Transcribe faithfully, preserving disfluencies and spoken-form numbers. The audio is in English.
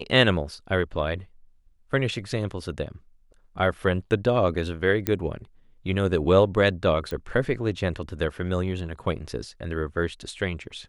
Animals, I replied. Furnish examples of them. Our friend the dog is a very good one. You know that well-bred dogs are perfectly gentle to their familiars and acquaintances, and the reverse to strangers.